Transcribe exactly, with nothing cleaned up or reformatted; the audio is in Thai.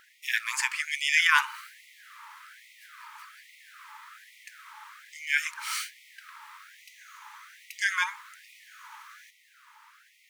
อ่านหนังสือพิมพ์วันนี้หรือยังยังไงเรื่องนั้น